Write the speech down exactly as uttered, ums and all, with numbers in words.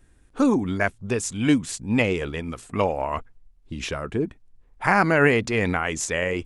"Who left this loose nail in the floor?" he shouted. "Hammer it in, I say,